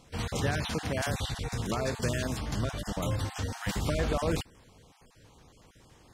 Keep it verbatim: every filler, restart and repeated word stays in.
Dash for cash, live band, much more. five dollars